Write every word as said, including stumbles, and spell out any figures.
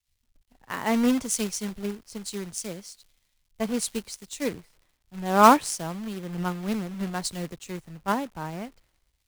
I mean to say simply, since you insist, that he speaks the truth, and there are some, even among women, who must know the truth and abide by it.